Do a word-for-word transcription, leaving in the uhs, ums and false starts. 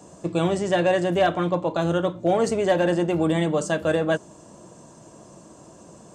कौन सी जगार जदि आपण पक्का घर कौन भी जगार जदि बुढ़ियाणी बसा करे